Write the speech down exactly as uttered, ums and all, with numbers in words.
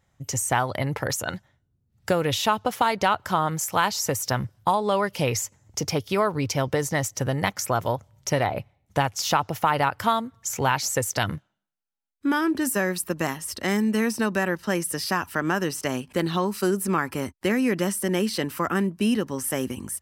to sell in person. Go to shopify.com slash system, all lowercase, to take your retail business to the next level today. That's shopify.com slash system. Mom deserves the best, and there's no better place to shop for Mother's Day than Whole Foods Market. They're your destination for unbeatable savings.